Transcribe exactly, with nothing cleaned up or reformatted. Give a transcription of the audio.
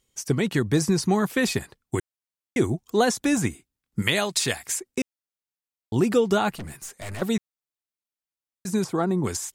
to make your business more efficient, with you less busy. Mail checks, legal documents, and everything business running was